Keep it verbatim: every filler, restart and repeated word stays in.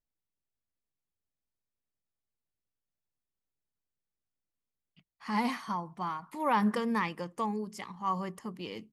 还好吧，不然跟哪一个动物讲话会特别